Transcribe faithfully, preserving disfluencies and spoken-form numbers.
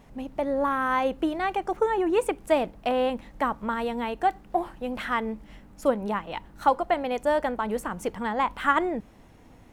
ไม่เป็นไรปีหน้าแกก็เพิ่งอายุยี่สิบเจ็ดเองกลับมายังไงก็โอ้ยังทันส่วนใหญ่อะเขาก็เป็นเมเนเจอร์กันตอนอายุสามสิบทั้งนั้นแหละทัน